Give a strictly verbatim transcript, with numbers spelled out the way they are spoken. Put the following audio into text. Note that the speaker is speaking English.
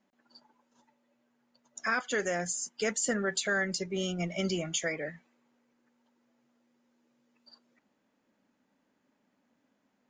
After this, Gibson returned to being an Indian trader.